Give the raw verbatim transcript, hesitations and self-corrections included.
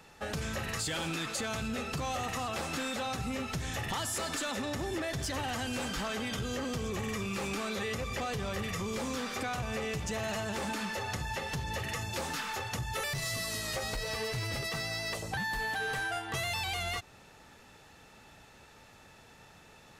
चन चन कहत रही हस चहु में चान भइलू मुले पयबू काए जा